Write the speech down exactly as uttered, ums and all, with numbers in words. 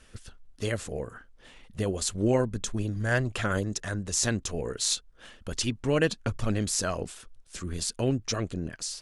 Therefore, there was war between mankind and the centaurs, but he brought it upon himself through his own drunkenness.